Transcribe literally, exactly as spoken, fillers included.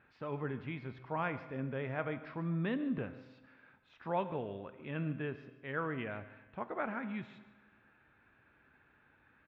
over to Jesus Christ, and they have a tremendous struggle in this area. Talk about how you